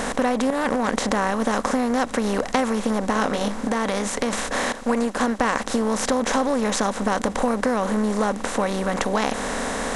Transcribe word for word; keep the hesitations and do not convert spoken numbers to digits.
But I do not want to die without clearing up for you everything about me. That is, if, when you come back, you will still trouble yourself about the poor girl whom you loved before you went away.